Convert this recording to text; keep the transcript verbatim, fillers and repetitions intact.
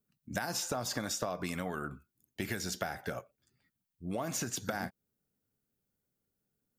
that stuff's going to stop being ordered because it's backed up. Once it's backed